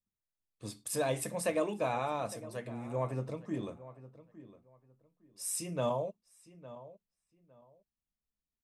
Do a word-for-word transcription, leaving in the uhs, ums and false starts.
Você- Aí você consegue alugar, você consegue viver uma vida tranquila. Se não,